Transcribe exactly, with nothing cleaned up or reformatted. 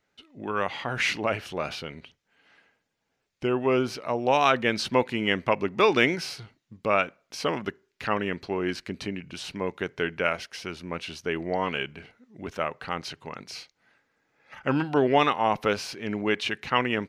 were a harsh life lesson. There was a law against smoking in public buildings, but some of the county employees continued to smoke at their desks as much as they wanted without consequence. I remember one office in which a county